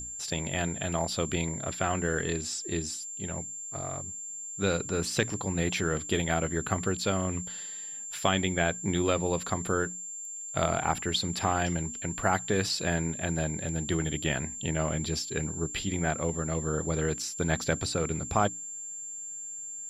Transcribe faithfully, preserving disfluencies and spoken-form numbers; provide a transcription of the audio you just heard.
and and also being a founder is is you know uh, the the cyclical nature of getting out of your comfort zone, finding that new level of comfort uh, after some time and, and practice, and and then and then doing it again, you know, and just and repeating that over and over, whether it's the next episode in the pod.